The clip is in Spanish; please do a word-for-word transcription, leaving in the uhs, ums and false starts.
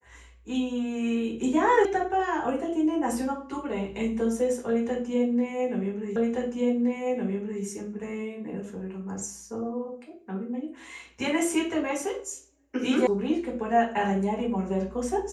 Y y ya etapa ahorita tiene nació en octubre, entonces ahorita tiene noviembre, ahorita tiene noviembre, diciembre, enero, febrero, marzo, ¿qué? Abril, mayo. Tiene siete meses y Ujú. descubrir que puede arañar y morder cosas.